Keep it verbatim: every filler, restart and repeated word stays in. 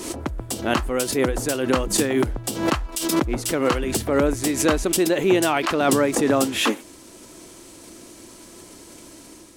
And for us here at Celador two, his current release for us is uh, something that he and I collaborated on.